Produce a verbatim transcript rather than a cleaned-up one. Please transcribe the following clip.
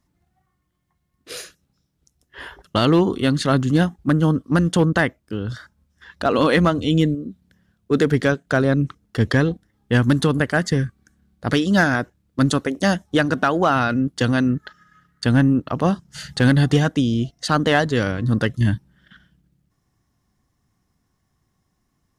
Lalu yang selanjutnya mencontek. Kalau emang ingin U T B K kalian gagal, ya mencontek aja. Tapi ingat, menconteknya yang ketahuan, jangan jangan apa? Jangan hati-hati, santai aja nyonteknya.